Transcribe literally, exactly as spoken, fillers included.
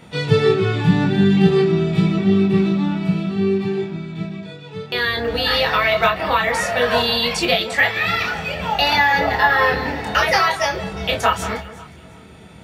And we are at Rock and Waters for the two-day trip. And um, it's awesome. It's awesome.